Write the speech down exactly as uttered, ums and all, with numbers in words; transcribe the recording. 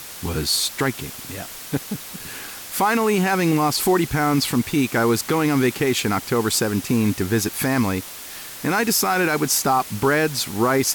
was striking. Yeah. Finally, having lost forty pounds from peak, I was going on vacation October seventeenth to visit family, and I decided I would stop breads, rice,